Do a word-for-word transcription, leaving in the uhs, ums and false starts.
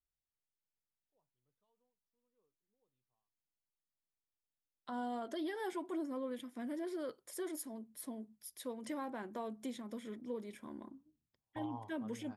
哇，你们高中、初中就有落地窗啊？啊、但严格来说不能算落地窗，反正它就是它就是从从从天花板到地上都是落地窗嘛。但哦，但不是好厉害。